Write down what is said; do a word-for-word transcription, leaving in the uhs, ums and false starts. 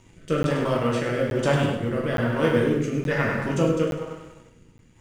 전쟁과 러시아의 무장이 유럽의 안보에 매우 중대한 부정적